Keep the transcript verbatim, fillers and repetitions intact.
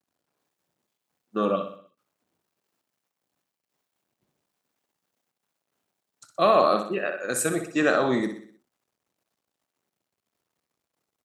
نورا. آه، في أسامي كتيرة أوي.